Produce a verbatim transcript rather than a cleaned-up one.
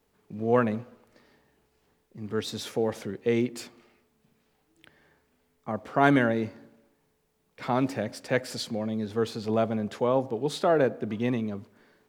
warning in verses four through eight. Our primary context, text this morning, is verses eleven and twelve, but we'll start at the beginning of